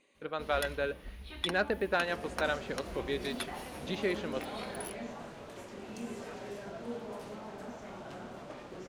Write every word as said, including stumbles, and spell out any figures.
Van Valendel i na te pytania postaram się odpowiedzieć w dzisiejszym odcinku.